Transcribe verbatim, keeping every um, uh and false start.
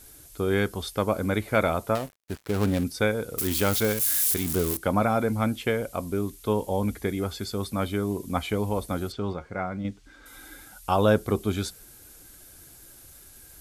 To je postava Emericha Ratha, českého Němce, lyžaře, který byl kamarádem Hanče a byl to on, který vlastně se ho snažil, našel ho a snažil se ho zachránit, ale protože